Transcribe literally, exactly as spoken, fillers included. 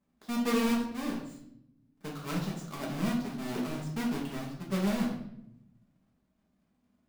Keep it in its place. The conscience ought not to be on speaking terms with the Lamb.